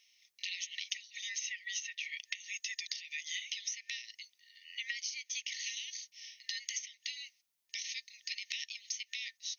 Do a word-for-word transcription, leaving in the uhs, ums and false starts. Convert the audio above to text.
Alors je voulais Caroline, c'est lui, sais-tu arrêter de travailler? Car on sait pas, une maladie génétique rare donne des symptômes parfois qu'on ne connaît pas et on ne sait pas